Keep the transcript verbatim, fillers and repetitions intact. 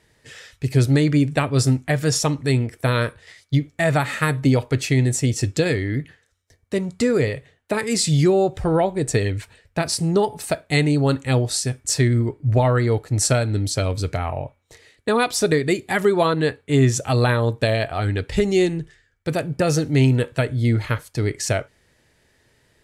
because maybe that wasn't ever something that you ever had the opportunity to do, then do it. That is your prerogative. That's not for anyone else to worry or concern themselves about. Now, absolutely, everyone is allowed their own opinion, but that doesn't mean that you have to accept.